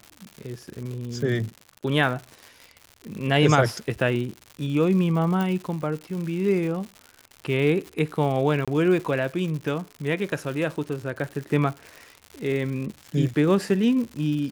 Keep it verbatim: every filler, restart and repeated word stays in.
es mi sí. cuñada. Nadie Exacto. más está ahí. Y hoy mi mamá ahí compartió un video que es como, bueno, vuelve Colapinto. Mirá qué casualidad, justo sacaste el tema. Eh, sí. Y pegó ese link y,